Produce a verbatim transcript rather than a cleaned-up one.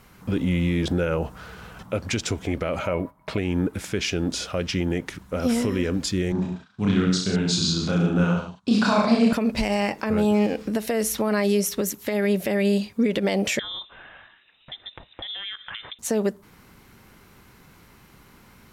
that you use now. I'm just talking about how clean, efficient, hygienic, uh, yeah. fully emptying. What are your experiences of then and now? You can't really compare. I right. mean, the first one I used was very, very rudimentary. So with